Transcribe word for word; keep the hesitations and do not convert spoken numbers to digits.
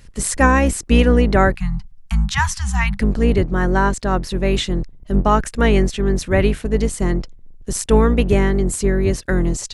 The sky speedily darkened, and just as I had completed my last observation and boxed my instruments ready for the descent, the storm began in serious earnest.